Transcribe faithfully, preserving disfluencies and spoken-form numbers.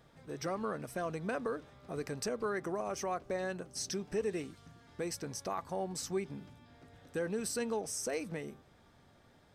the drummer and a founding member of the contemporary garage rock band Stupidity, based in Stockholm, Sweden. Their new single, Save Me,